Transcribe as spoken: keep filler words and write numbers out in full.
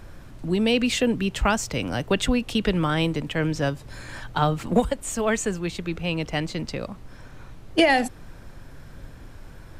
we maybe shouldn't be trusting? Like, what should we keep in mind in terms of of what sources we should be paying attention to? Yes.